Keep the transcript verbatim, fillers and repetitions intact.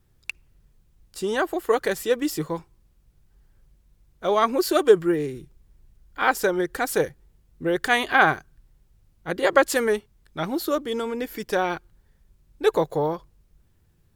Kyiniiɛ foforɔ kɛseɛ bi si hɔ. Ɛwɔ ahosuo bebree a sɛ meka sɛ merekan a adeɛ bɛkye me. N'ahosuo binom ne fitaa ne kɔkɔɔ.